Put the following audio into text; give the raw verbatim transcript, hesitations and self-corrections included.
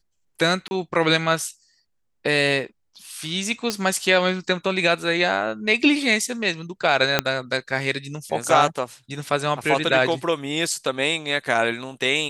tanto problemas é, físicos, mas que ao mesmo tempo estão ligados aí à negligência mesmo do cara, né? Da, da carreira de não focar, Exato. A, de não fazer uma a falta de prioridade. compromisso também, né, cara? Ele não tem